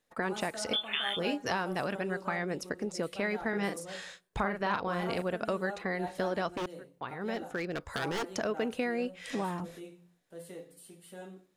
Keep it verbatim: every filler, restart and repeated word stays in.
background checks early. Um, that would have been requirements for concealed carry permits. Part of that one, it would have overturned Philadelphia's requirement for even a permit to open carry. Wow.